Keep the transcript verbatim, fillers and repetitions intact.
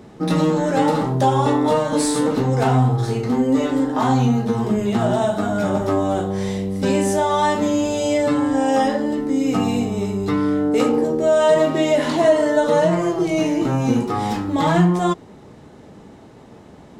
ترى سوراخ ابن العين دنيا في زعلي قلبي اكبر بحل غربي ما